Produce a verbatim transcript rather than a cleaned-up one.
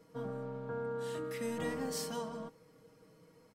그래서